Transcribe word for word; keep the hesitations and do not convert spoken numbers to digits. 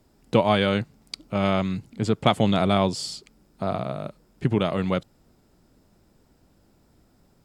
dot io um, is a platform that allows uh, people that own web